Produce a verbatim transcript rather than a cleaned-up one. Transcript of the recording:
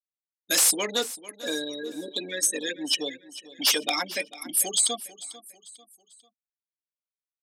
بس برضك آه، النقطة اللي أنا لسه قايلها من شوية، مش هيبقى عندك الفرصة